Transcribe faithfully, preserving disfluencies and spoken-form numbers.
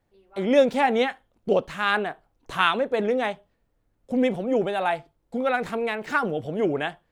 ไอ้เรื่องแค่นี้ตรวจทานน่ะถามไม่เป็นหรือไงคุณมีผมอยู่เป็นอะไรคุณกำลังทำงานข้ามหัวผมอยู่นะ